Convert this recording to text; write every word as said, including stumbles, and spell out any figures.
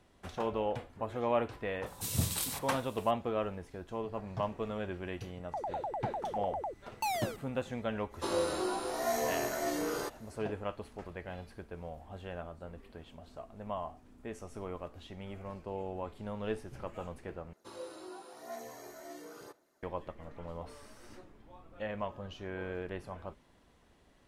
ちょうど場所が悪くてコーナーちょっとバンプがあるんですけど、ちょうど多分バンプの上でブレーキになって、もう踏んだ瞬間にロックしたので、えー、それでフラットスポットでかいの作っても走れなかったんでピットにしました。でまあペースはすごい良かったし、右フロントは昨日のレースで使ったのをつけたので良かったかなと思います。えー、まあ今週レースワン勝って